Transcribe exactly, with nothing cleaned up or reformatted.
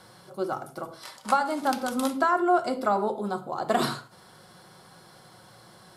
qualcos'altro. Vado intanto a smontarlo e trovo una quadra.